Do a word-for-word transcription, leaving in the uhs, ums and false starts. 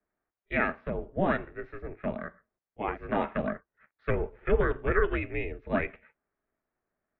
Yeah, so one, this isn't filler. Why? This is not filler. So filler literally means, like,